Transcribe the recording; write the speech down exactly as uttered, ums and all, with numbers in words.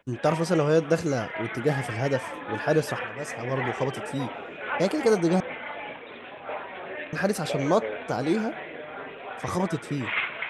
انت تعرف مثلا لو هي داخله واتجاهها في الهدف والحارس راح لمسها برضه وخبطت فيه، هي كده كده اتجاهها الحارس عشان نط عليها فخبطت فيه.